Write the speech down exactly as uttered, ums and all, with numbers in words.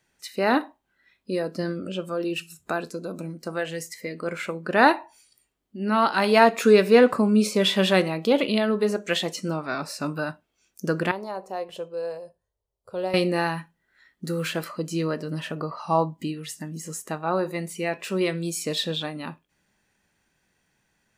towarzystwie i o tym, że wolisz w bardzo dobrym towarzystwie gorszą grę. No, a ja czuję wielką misję szerzenia gier i ja lubię zapraszać nowe osoby do grania, tak, żeby kolejne dusze wchodziły do naszego hobby, już z nami zostawały, więc ja czuję misję szerzenia.